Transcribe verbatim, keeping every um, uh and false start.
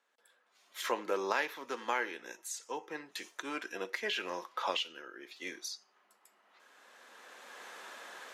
From the Life of the Marionettes, open to good and occasional cautionary reviews.